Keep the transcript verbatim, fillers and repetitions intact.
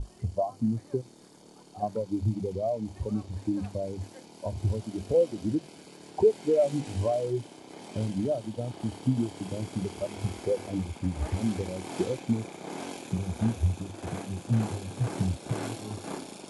warten musste. Aber wir sind wieder da und ich freue mich auf jeden Fall auf die heutige Folge. Die wird kurz werden, weil ähm, ja, die ganzen Studios, die ganzen bekannten Sporteinrichtungen haben bereits geöffnet. Und dann sind wir jetzt